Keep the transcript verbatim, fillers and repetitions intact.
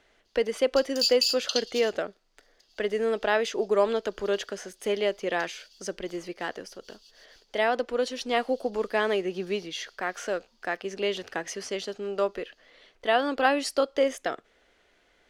петдесет пъти да тестваш хартията, преди да направиш огромната поръчка с целия тираж за предизвикателствата. Трябва да поръчаш няколко буркана и да ги видиш как са, как изглеждат, как се усещат на допир. Трябва да направиш сто теста.